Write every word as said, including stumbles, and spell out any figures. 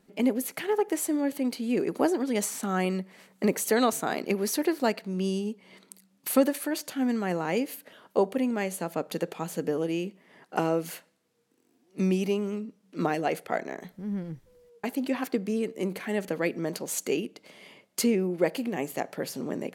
And it was kind of like the similar thing to you. It wasn't really a sign, an external sign. It was sort of like me, for the first time in my life, opening myself up to the possibility of meeting my life partner. Mm-hmm. I think you have to be in kind of the right mental state to recognize that person when they